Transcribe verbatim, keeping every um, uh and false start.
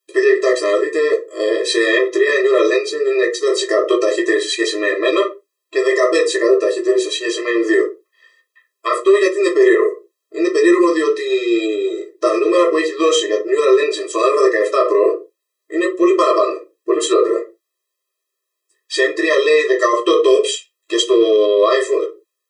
Επειδή κοιτάξτε να δείτε, σε εμ τρία η Neural Engine είναι εξήντα τοις εκατό ταχύτερη σε σχέση με εμ ένα και δεκαπέντε τοις εκατό ταχύτερη σε σχέση με εμ δύο. Αυτό γιατί είναι περίεργο. Είναι περίεργο διότι τα νούμερα που έχει δώσει για την Neural Engine στο Α δεκαεπτά Pro είναι πολύ παραπάνω, πολύ ψηλότερα. Σε εμ τρία λέει δεκαοκτώ tops και στο iPhone,